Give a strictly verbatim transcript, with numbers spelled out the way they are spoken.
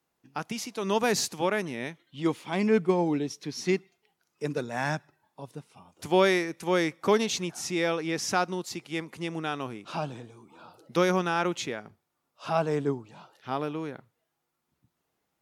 A ty si to nové stvorenie. Your final goal is to sit in the lap of the Father. Tvoj, tvoj konečný cieľ je sadnúť si k, k nemu na nohy. Hallelujah. Do jeho náručia. Hallelujah. Hallelujah.